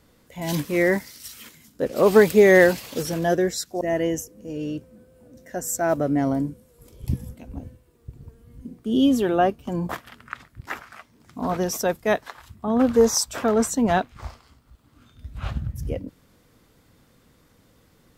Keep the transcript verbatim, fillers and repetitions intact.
pan here. But over here is another squash. That is a cassava melon. Got my bees are liking all this. So I've got all of this trellising up. It's getting